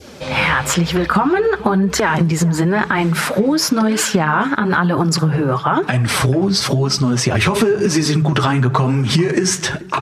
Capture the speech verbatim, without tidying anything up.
Herzlich willkommen und ja, in diesem Sinne ein frohes neues Jahr an alle unsere Hörer. Ein frohes, frohes neues Jahr. Ich hoffe, Sie sind gut reingekommen. Hier ist